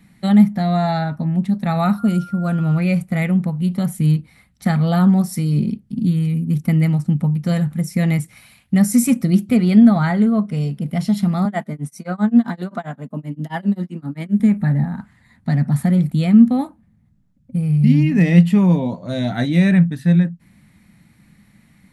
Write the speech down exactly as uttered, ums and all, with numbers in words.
estaba con mucho trabajo y dije, bueno, me voy a distraer un poquito, así charlamos y, y distendemos un poquito de las presiones. No sé si estuviste viendo algo que, que te haya llamado la atención, algo para recomendarme últimamente para, para pasar el tiempo. Eh, Y de hecho, eh, ayer empecé